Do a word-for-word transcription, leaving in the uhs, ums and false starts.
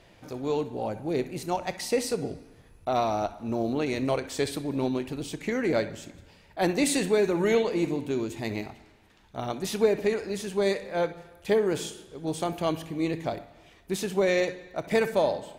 The World Wide Web is not accessible uh, normally, and not accessible normally to the security agencies. And this is where the real evildoers hang out. Um, this is where, this is where uh, terrorists will sometimes communicate. This is where uh, pedophiles